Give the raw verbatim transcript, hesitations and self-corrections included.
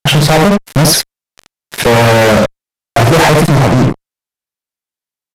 عشان صعبة بس ف هتلاقي حياتك معقولة